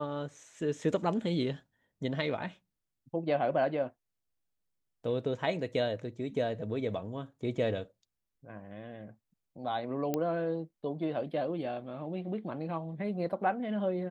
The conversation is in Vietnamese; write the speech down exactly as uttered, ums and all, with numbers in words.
Ờ, siêu, siêu tốc đánh hay gì á? Nhìn hay vãi. Phúc giao thử bài đó chưa? Tôi tôi thấy người ta chơi, tôi chưa chơi tại bữa giờ bận quá, chưa chơi được. À, bài lu lu đó tôi cũng chưa thử chơi bao giờ mà không biết không biết mạnh hay không, thấy nghe tóc đánh thấy nó hơi